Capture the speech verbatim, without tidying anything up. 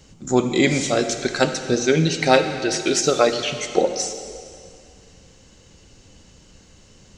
wurden ebenfalls bekannte Persönlichkeiten des österreichischen Sports.